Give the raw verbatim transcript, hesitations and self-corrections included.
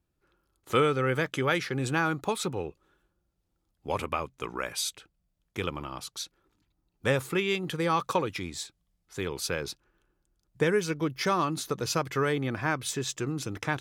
Further evacuation is now impossible. What about the rest? Guilliman asks. They're fleeing to the arcologies, Thiel says. There is a good chance that the subterranean H A B systems and